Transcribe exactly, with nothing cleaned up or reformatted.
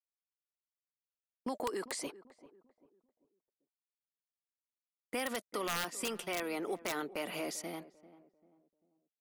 Luku yksi. Tervetuloa Sinclairien upeaan perheeseen.